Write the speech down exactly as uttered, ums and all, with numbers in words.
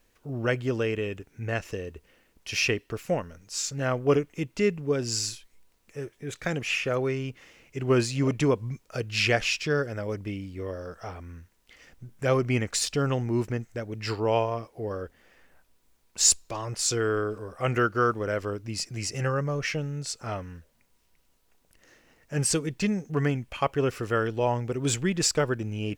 regulated method to shape performance. Now, what it, it did was, it, it was kind of showy. It was, you would do a, a gesture, and that would be your, um, that would be an external movement that would draw or sponsor or undergird whatever these these inner emotions. Um, and so it didn't remain popular for very long, but it was rediscovered in the